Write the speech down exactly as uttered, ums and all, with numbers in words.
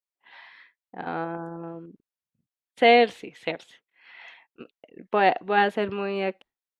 Am, Cersei, Cersei. Voy a, voy a ser muy